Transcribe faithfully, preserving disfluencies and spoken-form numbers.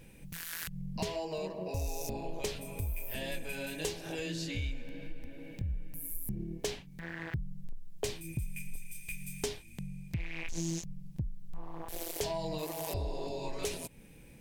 Aller ogen hebben het gezien. Aller ogen